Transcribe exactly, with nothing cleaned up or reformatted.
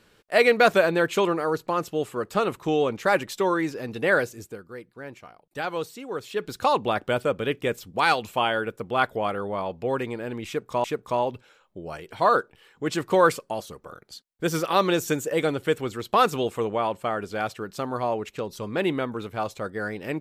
Egg and Betha and their children are responsible for a ton of cool and tragic stories, and Daenerys is their great-grandchild. Davos Seaworth's ship is called Black Betha, but it gets wildfired at the Blackwater while boarding an enemy ship called, ship called White Hart, which of course also burns. This is ominous since Aegon the Fifth was responsible for the wildfire disaster at Summerhall, which killed so many members of House Targaryen and